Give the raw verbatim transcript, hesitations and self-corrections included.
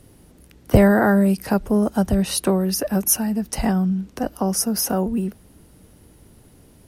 There are a couple other stores outside of town that also sell weave.